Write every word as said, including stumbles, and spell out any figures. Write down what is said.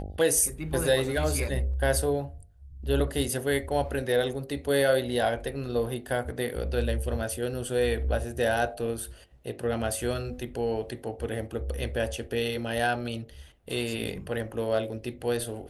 ¿Qué Pues, tipo pues de de ahí, cosas digamos, en hicieron? el caso, yo lo que hice fue como aprender algún tipo de habilidad tecnológica de, de la información, uso de bases de datos, eh, programación tipo, tipo, por ejemplo, en P H P, Miami, eh, Sí. por ejemplo, algún tipo de, so-